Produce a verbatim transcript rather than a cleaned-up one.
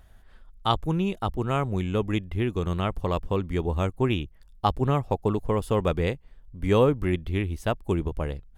আপুনি আপোনাৰ মূল্য বৃদ্ধিৰ গণনাৰ ফলাফল ব্যৱহাৰ কৰি আপোনাৰ সকলো খৰচৰ বাবে ব্যয় বৃদ্ধিৰ হিচাপ কৰিব পাৰে।